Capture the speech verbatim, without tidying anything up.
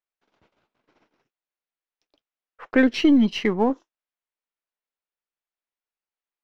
Включи ничего.